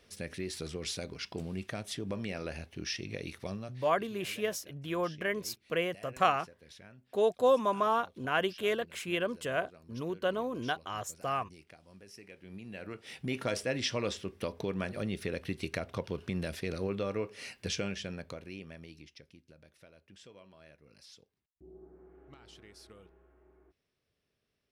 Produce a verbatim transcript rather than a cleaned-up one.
vesznek részt az országos kommunikációban, milyen lehetőségeik vannak. Bodylicious deodorant spray तथा Coco Mama नारिकेल क्षीरं च नूतनो न आस्ताम्. Beszélgetünk mindenről, még ha ezt el is halasztotta a kormány, annyiféle kritikát kapott mindenféle oldalról, de sajnos ennek a réme mégiscsak itt lebeg felettünk, szóval ma erről lesz szó. Más részről.